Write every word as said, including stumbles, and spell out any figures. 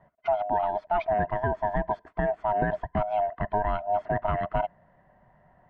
Чуть более успешным оказался запуск станции Марс один, которая, несмотря на